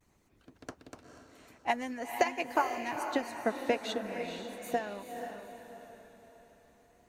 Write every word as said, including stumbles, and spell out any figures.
And then the second column, that's just for fiction reads. So